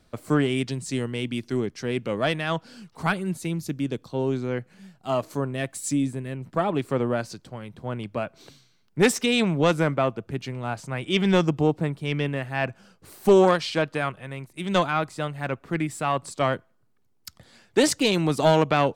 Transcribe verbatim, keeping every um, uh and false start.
a free agency or maybe through a trade. But right now, Crichton seems to be the closer uh, for next season and probably for the rest of twenty twenty. But this game wasn't about the pitching last night, even though the bullpen came in and had four shutdown innings, even though Alex Young had a pretty solid start. This game was all about